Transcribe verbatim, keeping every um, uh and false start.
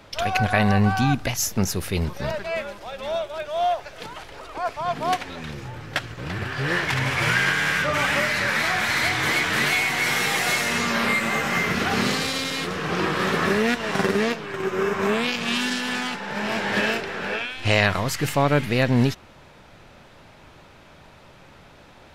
Streckenrennen die besten zu finden. Herausgefordert werden nicht